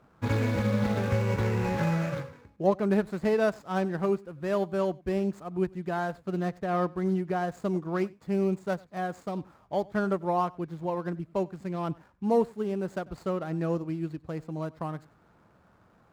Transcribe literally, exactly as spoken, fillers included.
Welcome to Hipsters Hate Us. I'm your host, Availville Binks. I'll be with you guys for the next hour, bringing you guys some great tunes, such as some alternative rock, which is what we're going to be focusing on mostly in this episode. I know that we usually play some electronics